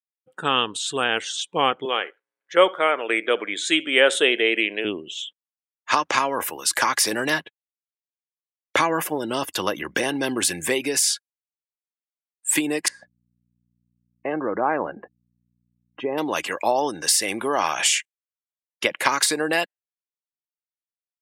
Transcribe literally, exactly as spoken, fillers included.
com slash spotlight. Joe Connolly, W C B S eight eighty News. How powerful is Cox Internet? Powerful enough to let your band members in Vegas, Phoenix, and Rhode Island jam like you're all in the same garage. Get Cox Internet